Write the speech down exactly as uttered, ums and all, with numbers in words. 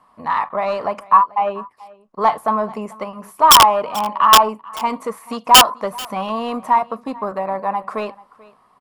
that, right? Like I let some of these things slide, and I tend to seek out the same type of people that are going to create